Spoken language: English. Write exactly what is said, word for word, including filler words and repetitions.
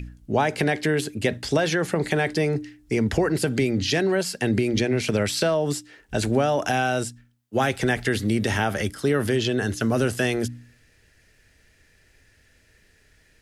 why connectors get pleasure from connecting, the importance of being generous and being generous with ourselves, as well as why connectors need to have a clear vision and some other things.